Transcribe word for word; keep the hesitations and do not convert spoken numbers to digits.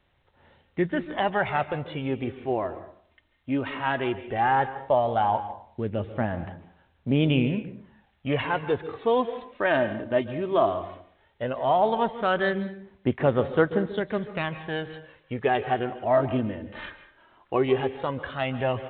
Did this ever happen to you before? You had a bad fallout with a friend, meaning you have this close friend that you love, and all of a sudden, because of certain circumstances, you guys had an argument, or you had some kind of